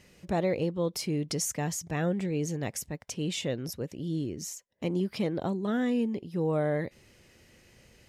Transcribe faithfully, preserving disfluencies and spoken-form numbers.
better able to discuss boundaries and expectations with ease. And you can align your